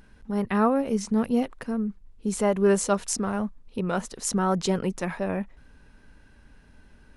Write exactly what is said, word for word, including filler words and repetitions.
"Mine hour is not yet come," he said with a soft smile. He must have smiled gently to her.